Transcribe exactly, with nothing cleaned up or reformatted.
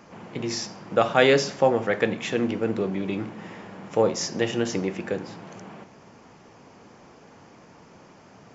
It is the highest form of recognition given to a building for its national significance.